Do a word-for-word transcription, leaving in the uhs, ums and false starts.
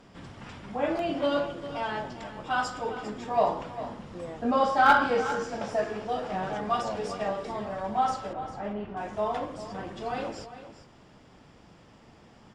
When we look at postural control, the most obvious systems that we look at are musculoskeletal and neuromuscular. I need my bones, my joints,